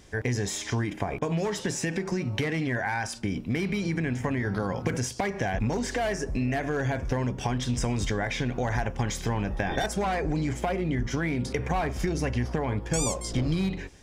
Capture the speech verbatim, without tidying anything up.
is a street fight, but more specifically getting your ass beat, maybe even in front of your girl. But despite that, most guys never have thrown a punch in someone's direction or had a punch thrown at them. That's why when you fight in your dreams, it probably feels like you're throwing pillows. You need